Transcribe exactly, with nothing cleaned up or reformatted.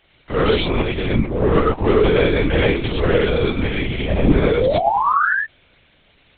Personally didn't work with it and hates with me.